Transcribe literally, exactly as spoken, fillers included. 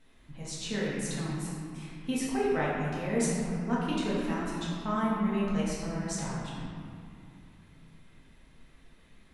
His cheeriest tones. He's quite right, my dears, and we're lucky to have found such a fine, roomy place for our establishment.